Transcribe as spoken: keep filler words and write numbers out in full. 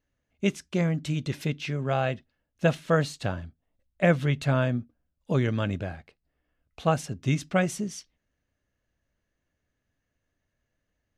It's guaranteed to fit your ride the first time, every time, or your money back. Plus, at these prices,